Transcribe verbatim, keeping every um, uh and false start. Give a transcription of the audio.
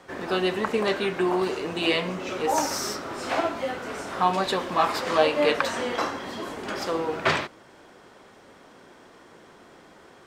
Because everything that you do in the end is how much of marks do I get. So